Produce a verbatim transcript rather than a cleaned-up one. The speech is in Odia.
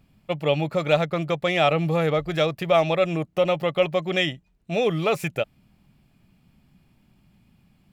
ପ୍ରମୁଖ ଗ୍ରାହକଙ୍କ ପାଇଁ ଆରମ୍ଭ ହେବାକୁ ଯାଉଥିବା ଆମର ନୂତନ ପ୍ରକଳ୍ପକୁ ନେଇ ମୁଁ ଉଲ୍ଲସିତ।